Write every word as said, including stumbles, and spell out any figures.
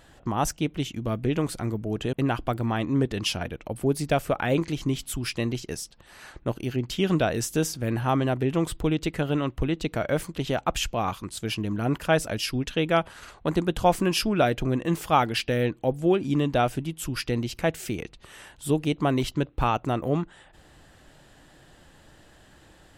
maßgeblich über Bildungsangebote in Nachbargemeinden mitentscheidet, obwohl sie dafür eigentlich nicht zuständig ist. Noch irritierender ist es, wenn Hamelner Bildungspolitikerinnen und Politiker öffentliche Absprachen zwischen dem Landkreis als Schulträger und den betroffenen Schulleitungen in Frage stellen, obwohl ihnen dafür die Zuständigkeit fehlt. So geht man nicht mit Partnern um,